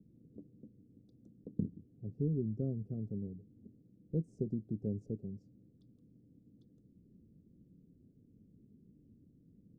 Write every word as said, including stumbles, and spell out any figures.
And here in down counter mode, let's set it to ten seconds.